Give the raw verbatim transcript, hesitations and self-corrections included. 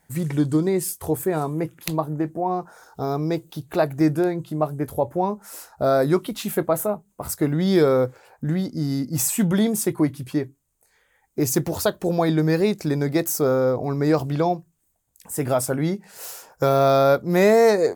envie de le donner, ce trophée, à un mec qui marque des points, à un mec qui claque des dunks, qui marque des trois points. Euh, Jokic, il fait pas ça parce que lui, euh, lui, il, il sublime ses coéquipiers. Et c'est pour ça que pour moi, il le mérite. Les Nuggets euh, ont le meilleur bilan. C'est grâce à lui. Euh, mais